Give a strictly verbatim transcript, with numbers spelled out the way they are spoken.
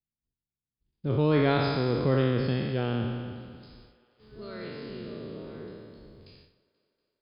The Holy Gospel according to Saint John. Glory to you, Lord.